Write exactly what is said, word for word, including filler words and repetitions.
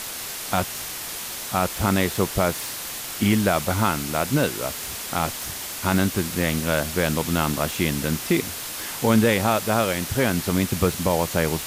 att, att han är så pass illa behandlad nu att, att han inte längre vänder den andra kinden till. Och det här, det här är en trend som vi inte bara ser hos